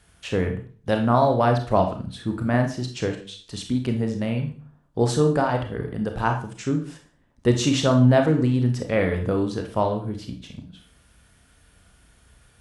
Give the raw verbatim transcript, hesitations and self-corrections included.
Third, that an all-wise Providence, who commands his church to speak in his name, will so guide her in the path of truth that she shall never lead into error those that follow her teachings.